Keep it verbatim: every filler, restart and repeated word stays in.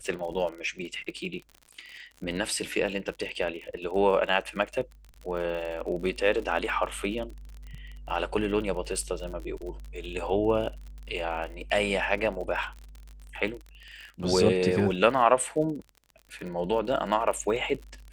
الموضوع مش بيتحكي لي من نفس الفئة اللي انت بتحكي عليها، اللي هو انا قاعد في مكتب و- وبيتعرض عليه حرفيا على كل لون يا باتيستا زي ما بيقولوا، اللي هو يعني اي حاجة مباحة. حلو. بالظبط و... كده. واللي انا اعرفهم في الموضوع ده، انا اعرف واحد